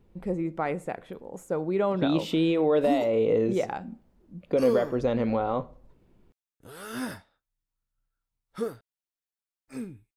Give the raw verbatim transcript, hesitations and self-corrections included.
because he's bisexual, so we don't know. He, she, or they is yeah. going to represent him well.